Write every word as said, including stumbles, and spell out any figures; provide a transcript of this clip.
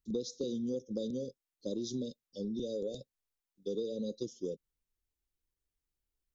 beste inork baino karisma handiagoa bereganatu zuen.